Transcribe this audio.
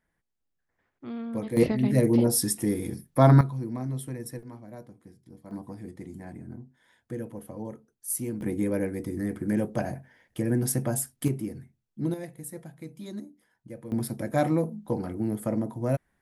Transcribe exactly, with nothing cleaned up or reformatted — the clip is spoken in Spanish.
Mm, Porque obviamente excelente. algunos este, fármacos de humanos suelen ser más baratos que los fármacos de veterinario, ¿no? Pero por favor, siempre llévalo al veterinario primero para que al menos sepas qué tiene. Una vez que sepas qué tiene, ya podemos atacarlo con algunos fármacos baratos.